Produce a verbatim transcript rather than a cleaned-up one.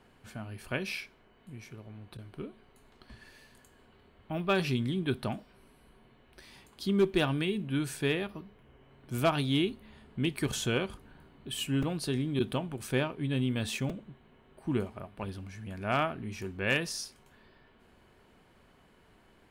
Je fais un refresh. Et je vais le remonter un peu. En bas, j'ai une ligne de temps qui me permet de faire varier mes curseurs le long de cette ligne de temps pour faire une animation couleur. Alors par exemple, je viens là, lui je le baisse.